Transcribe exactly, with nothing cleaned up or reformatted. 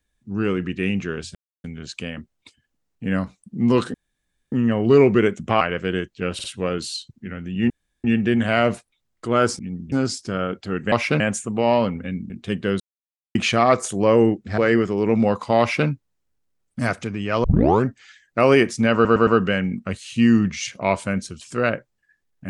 really be dangerous in this game. You know, looking a little bit at the side of it, it just was, you know, the Union didn't have glass to to advance the ball and, and take those big shots, low play with a little more caution after the yellow board. Elliott's never ever been a huge offensive threat,